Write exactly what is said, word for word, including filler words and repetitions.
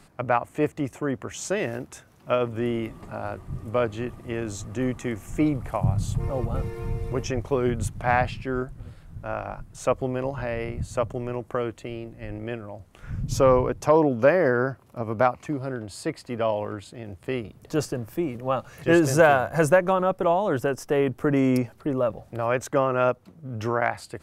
About fifty-three percent of the uh, budget is due to feed costs. Oh, wow. Which includes pasture, uh, supplemental hay, supplemental protein, and mineral. So a total there of about two hundred sixty dollars in feed. Just in feed, wow. Is, in uh, feed. Has that gone up at all, or has that stayed pretty, pretty level? No, it's gone up drastically.